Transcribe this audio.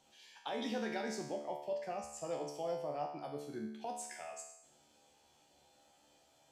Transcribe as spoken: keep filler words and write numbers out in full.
Eigentlich hat er gar nicht so Bock auf Podcasts, hat er uns vorher verraten, aber für den Podcast